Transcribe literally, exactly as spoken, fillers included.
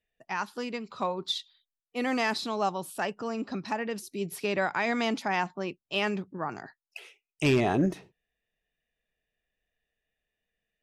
athlete and coach, international level cycling, competitive speed skater, Ironman triathlete, and runner. And